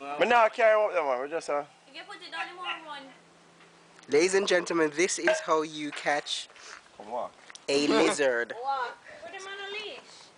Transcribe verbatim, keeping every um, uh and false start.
I'm not carrying up them, man. We're just uh... If you put it down, you won't run. Ladies and gentlemen, this is how you catch a lizard. What? Put him on a leash.